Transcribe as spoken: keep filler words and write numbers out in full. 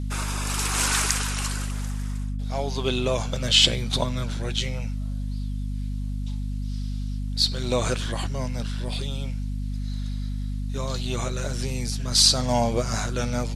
أعوذ بالله من الشيطان الرجيم. بسم الله الرحمن الرحيم. يا أيها العزيز مسنا وأهلنا